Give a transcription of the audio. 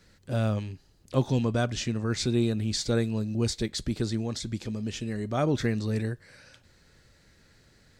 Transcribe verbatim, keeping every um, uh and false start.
um, Oklahoma Baptist University, and he's studying linguistics because he wants to become a missionary Bible translator.